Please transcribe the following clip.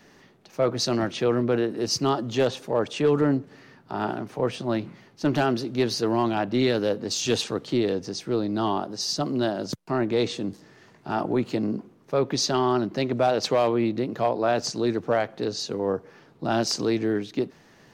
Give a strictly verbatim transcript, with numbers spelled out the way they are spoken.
to focus on our children, but it, it's not just for our children. Uh, unfortunately, sometimes it gives the wrong idea that it's just for kids. It's really not. This is something that as a congregation uh, we can focus on and think about. That's why we didn't call it Lads Leader Practice or Lads Leaders Get